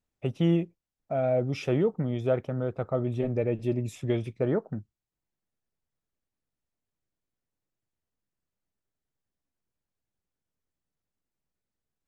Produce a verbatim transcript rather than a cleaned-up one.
Peki e, bu şey yok mu? Yüzerken böyle takabileceğin dereceli su gözlükleri yok mu?